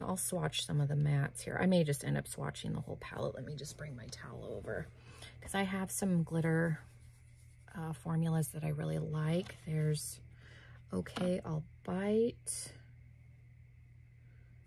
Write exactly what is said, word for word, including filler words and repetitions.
I'll swatch some of the mattes here. I may just end up swatching the whole palette. Let me just bring my towel over because I have some glitter uh, formulas that I really like. There's Okay, I'll Bite.